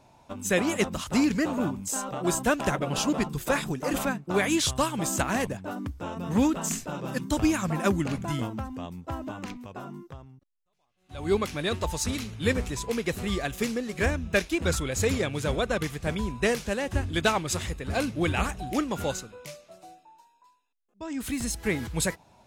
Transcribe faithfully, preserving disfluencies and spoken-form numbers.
سريع التحضير من روتس، واستمتع بمشروب التفاح والقرفة وعيش طعم السعادة. روتس، الطبيعة من أول وجديد. لو يومك مليان تفاصيل، ليميتلس أوميجا ثلاثة ألفين مللي جرام، تركيبة ثلاثية مزودة بفيتامين د ثلاثة لدعم صحة القلب والعقل والمفاصل. بايو فريز سبراي مسكن